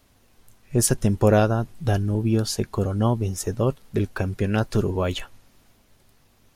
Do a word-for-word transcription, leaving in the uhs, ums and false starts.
Esa temporada Danubio se coronó vencedor del campeonato uruguayo.